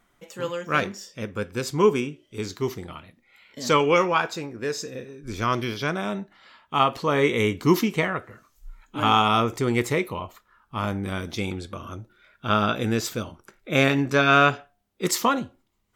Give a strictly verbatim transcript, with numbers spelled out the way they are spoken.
thriller right. things. Right, but this movie is goofing on it. Yeah. So we're watching this uh, Jean Dujardin uh, play a goofy character, right. uh, doing a takeoff on uh, James Bond uh, in this film. And uh, it's funny.